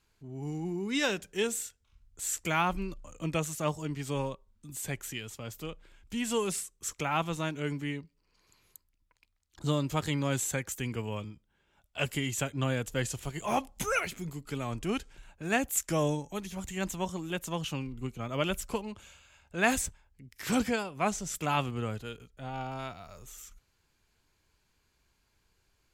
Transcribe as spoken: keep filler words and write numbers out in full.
weird ist, Sklaven, und dass es auch irgendwie so sexy ist, weißt du? Wieso ist Sklave sein irgendwie so ein fucking neues Sex-Ding geworden? Okay, ich sag neu, jetzt wäre ich so fucking, oh, bro, ich bin gut gelaunt, dude. Let's go. Und ich war die ganze Woche, letzte Woche schon gut gelaunt. Aber let's gucken, let's gucken, was Sklave bedeutet. Äh,